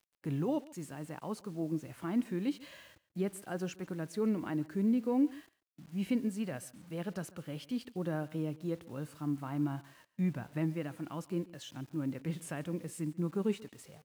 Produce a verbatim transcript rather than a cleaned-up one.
gelobt, sie sei sehr ausgewogen, sehr feinfühlig. Jetzt also Spekulationen um eine Kündigung. Wie finden Sie das? Wäre das berechtigt oder reagiert Wolfram Weimer über? Wenn wir davon ausgehen, es stand nur in der Bild-Zeitung, es sind nur Gerüchte bisher.